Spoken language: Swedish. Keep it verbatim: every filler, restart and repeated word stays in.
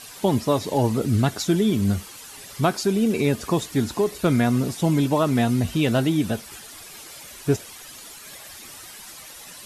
sponsras av Maxolin. Maxolin är ett kosttillskott för män som vill vara män hela livet.